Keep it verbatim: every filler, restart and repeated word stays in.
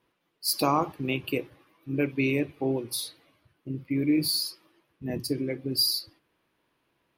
Stark naked, under bare poles, in puris naturalibus.